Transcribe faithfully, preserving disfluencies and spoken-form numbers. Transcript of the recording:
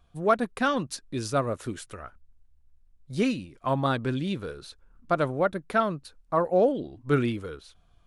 Of what account is Zarathustra? Ye are my believers, but of what account are all believers?